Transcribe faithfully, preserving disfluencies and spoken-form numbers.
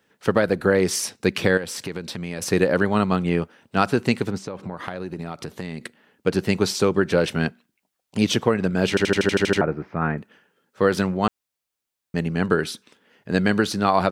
For by the grace, the charis given to me, I say to everyone among you, not to think of himself more highly than he ought to think, but to think with sober judgment, each according to the measure God has assigned. For as in one many members, and the members do not all have